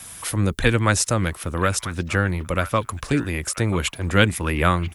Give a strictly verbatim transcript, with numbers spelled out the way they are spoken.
from the pit of my stomach for the rest of the journey, but I felt completely extinguished and dreadfully young.